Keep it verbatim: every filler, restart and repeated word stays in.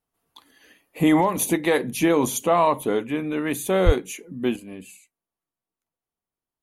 He wants to get Jill started in the research business.